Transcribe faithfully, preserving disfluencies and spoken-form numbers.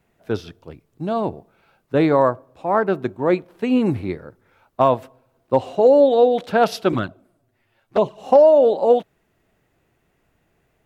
physically. No, they are part of the great theme here of the whole Old Testament. The whole Old